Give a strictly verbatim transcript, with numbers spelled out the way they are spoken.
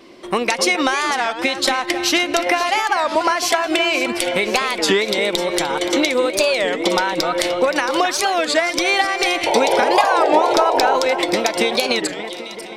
Ngachimara kwicha shidukareba mumashami ngachinye buka nihote kumano kuna mushushe ngirani witanda mukobwa we ngatinje nitwe